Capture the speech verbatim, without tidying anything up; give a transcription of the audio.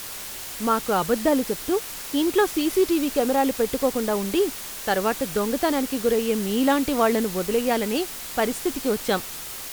మాకు అబద్ధాలు చెప్తూ ఇంట్లో సీసీటీవీ కెమెరాలు పెట్టుకోకుండా ఉండి, తర్వాత దొంగతనానికి గురయ్యే మీలాంటి వాళ్ళను వదిలెయ్యాలనే పరిస్థితికి వచ్చాం.